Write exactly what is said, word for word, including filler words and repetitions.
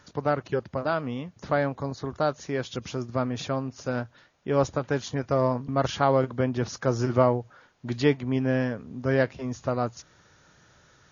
gospodarki odpadami. Trwają konsultacje jeszcze przez dwa miesiące i ostatecznie to marszałek będzie wskazywał, gdzie gminy, do jakiej instalacji